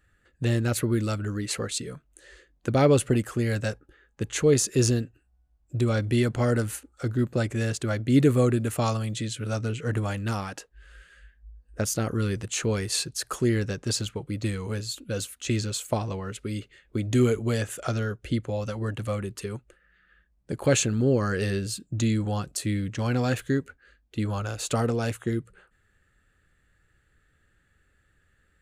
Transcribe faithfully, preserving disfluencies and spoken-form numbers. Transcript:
then that's where we'd love to resource you. The Bible is pretty clear that the choice isn't, do I be a part of a group like this? Do I be devoted to following Jesus with others, or do I not? That's not really the choice. It's clear that this is what we do as, as Jesus followers. We, we do it with other people that we're devoted to. The question more is, do you want to join a life group? Do you want to start a life group?